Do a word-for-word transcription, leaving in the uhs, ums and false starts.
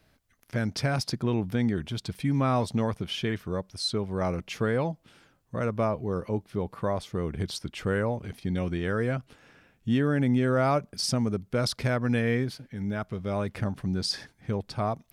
Fantastic little vineyard just a few miles north of Schaefer up the Silverado Trail, right about where Oakville Crossroad hits the trail, if you know the area. Year in and year out, some of the best Cabernets in Napa Valley come from this hilltop.